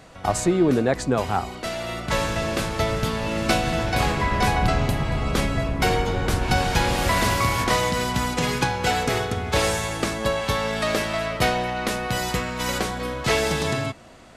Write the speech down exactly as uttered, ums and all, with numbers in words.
I'll see you in the next know-how.